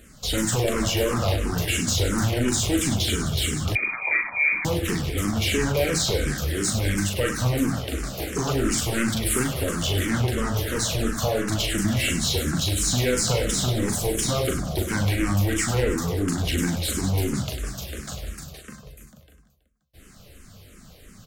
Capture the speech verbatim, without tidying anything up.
Centralized Zone Operation Center handles switching services. Located in the shared asset areas managed by Conrad. Orders for empty freight cars are handled on the customer car distribution centers at C S X and Norfolk Southern, depending on which railroad originates the load.